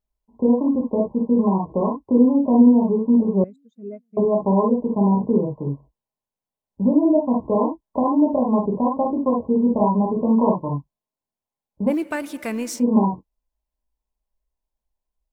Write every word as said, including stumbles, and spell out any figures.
και έχουν πιστέψει με αυτό και είναι ικανοί να ζήσουν τη ζωή τους ελεύθερη από όλες τις αμαρτίες τους. Δίνοντας αυτό, κάνουμε πραγματικά κάτι που αξίζει πράγματι τον κόπο. Δεν υπάρχει κανείς